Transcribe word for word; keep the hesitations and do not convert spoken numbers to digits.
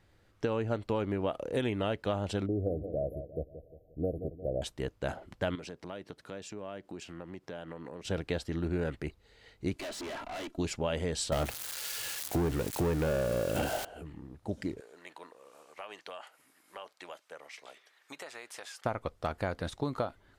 on ihan toimiva. Elinaikaahan se lyhentää merkittävästi, että tämmöiset lajit, jotka ei syö aikuisena mitään, on, on selkeästi lyhyempi ikäisiä aikuisvaiheessaan kuin, kuin äh, kuki, niin kuin ravintoa nauttivat peruslajit. Mitä se itse asiassa tarkoittaa käytännössä? Kuinka,